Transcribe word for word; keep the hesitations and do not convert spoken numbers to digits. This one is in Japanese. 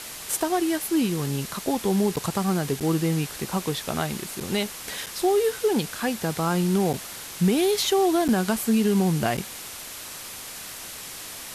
伝わりやすいように書こうと思うとカタカナでゴールデンウィークって書くしかないんですよね。そういう風に書いた場合の名称が長すぎる問題。